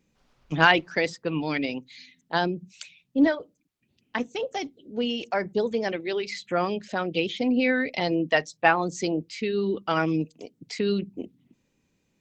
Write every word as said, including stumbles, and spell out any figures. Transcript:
Hi, Chris. Good morning. Um, you know, I think that we are building on a really strong foundation here, and that's balancing two um, two